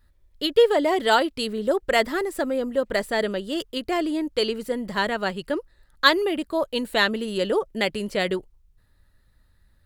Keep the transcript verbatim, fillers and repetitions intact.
ఇటీవల రాయ్ టీవీలో ప్రధాన సమయంలో ప్రసారమయ్యే Italian television ధారావాహికం an medico in ఫ్యామిలీయేలో నటించాడు.